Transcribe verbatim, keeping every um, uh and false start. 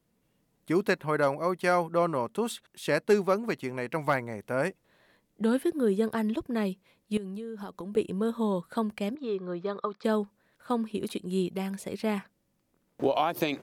Chủ tịch Hội đồng Âu Châu Donald Tusk sẽ tư vấn về chuyện này trong vài ngày tới. Đối với người dân Anh lúc này, dường như họ cũng bị mơ hồ không kém gì người dân Âu Châu, không hiểu chuyện gì đang xảy ra. Well, I think